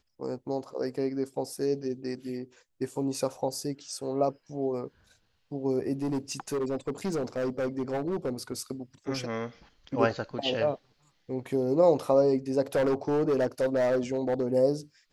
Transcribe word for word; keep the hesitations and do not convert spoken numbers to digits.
Honnêtement, on travaille qu'avec des Français, des, des, des, des fournisseurs français qui sont là pour, euh, pour euh, aider les petites euh, entreprises. On ne travaille pas avec des grands groupes hein, parce que ce serait beaucoup trop cher. Mhm. Donc, Ouais, ça coûte cher. voilà. Donc, euh, non, on travaille avec des acteurs locaux, des acteurs de la région bordelaise